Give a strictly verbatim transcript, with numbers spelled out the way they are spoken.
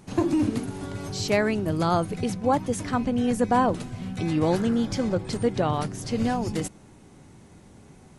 Sharing the love is what this company is about, and you only need to look to the dogs to know this.